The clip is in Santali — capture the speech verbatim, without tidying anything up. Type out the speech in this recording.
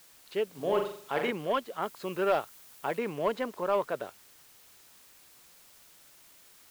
ᱪᱮᱫ ᱢᱚᱡᱽ, ᱟᱹᱰᱤ ᱢᱚᱡᱽ ᱟᱸᱠ ᱥᱩᱱᱫᱚᱨᱟ, ᱟᱹᱰᱤ ᱢᱚᱡᱽ ᱮᱢ ᱠᱚᱨᱟᱣ ᱟᱠᱟᱫᱟ ᱾